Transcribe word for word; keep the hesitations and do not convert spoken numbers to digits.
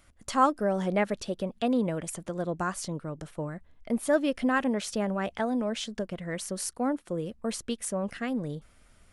The tall girl had never taken any notice of the little Boston girl before, and Sylvia could not understand why Eleanor should look at her so scornfully or speak so unkindly.